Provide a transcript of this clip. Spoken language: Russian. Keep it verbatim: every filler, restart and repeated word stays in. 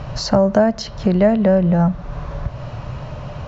солдатики ля ля ля